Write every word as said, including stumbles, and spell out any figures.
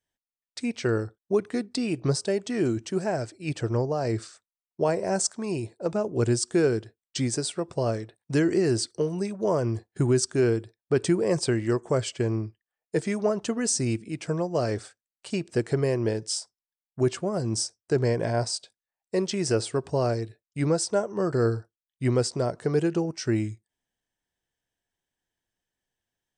Teacher, what good deed must I do to have eternal life? Why ask me about what is good? Jesus replied, There is only one who is good. But to answer your question, if you want to receive eternal life, keep the commandments. Which ones? The man asked. And Jesus replied, You must not murder. You must not commit adultery.